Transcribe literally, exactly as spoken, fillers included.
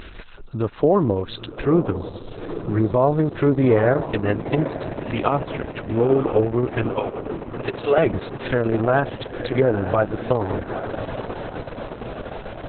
the foremost threw them, revolving through the air. In an instant, the ostrich rolled over and over, its legs fairly lashed together by the thong.